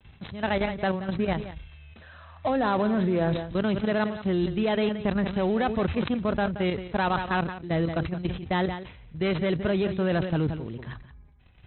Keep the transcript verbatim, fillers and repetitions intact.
Señora Gallán, ¿qué tal? Buenos días. Hola, buenos días. Bueno, hoy celebramos el Día de Internet Segura. ¿Por qué es importante trabajar la educación digital desde el proyecto de la salud pública?